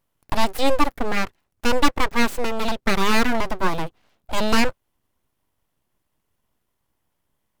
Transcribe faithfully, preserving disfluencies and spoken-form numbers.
രജീന്ദർ കുമാർ തന്റെ പ്രഭാഷണങ്ങളിൽ പറയാറുള്ളതുപോലെ എല്ലാം